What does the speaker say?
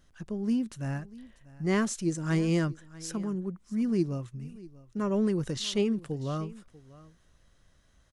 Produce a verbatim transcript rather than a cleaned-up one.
I believed that, nasty as I am, someone would really love me, not only with a shameful love.